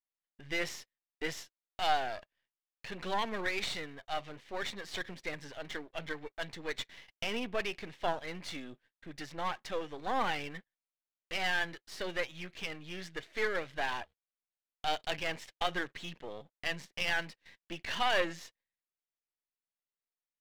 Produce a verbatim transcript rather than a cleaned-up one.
this this uh, conglomeration of unfortunate circumstances under under unto which anybody can fall into who does not toe the line, and so that you can use the fear of that uh, against other people, and and because